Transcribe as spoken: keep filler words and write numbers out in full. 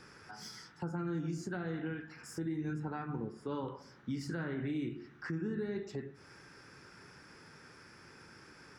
사사는 이스라엘을 다스리는 사람으로서 이스라엘이 그들의 죄